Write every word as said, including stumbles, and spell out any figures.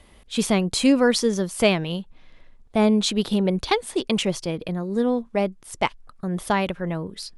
She sang two verses of Sammy. Then she became intensely interested in a little red speck on the side of her nose.